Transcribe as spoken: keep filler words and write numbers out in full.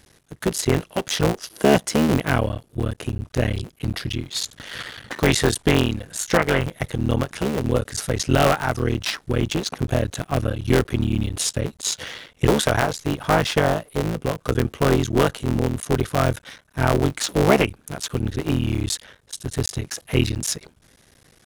I could see an optional thirteen hour working day introduced. Greece has been struggling economically and workers face lower average wages compared to other European Union states. It also has the highest share in the bloc of employees working more than forty-five hour weeks already. That's according to the E U's Statistics Agency.